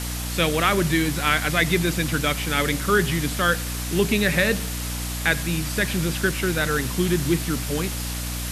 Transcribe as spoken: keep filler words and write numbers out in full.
So what I would do is, I, as I give this introduction, I would encourage you to start looking ahead at the sections of Scripture that are included with your points.